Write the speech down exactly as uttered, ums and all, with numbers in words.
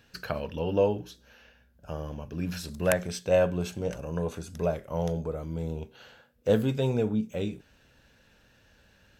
It's called Lolo's. Um, I believe it's a black establishment. I don't know if it's black owned, but I mean, everything that we ate